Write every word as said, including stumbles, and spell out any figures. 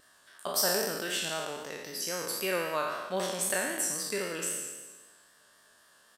абсолютно точно работает. То есть я вот с первого, может не страницы, но с первого листа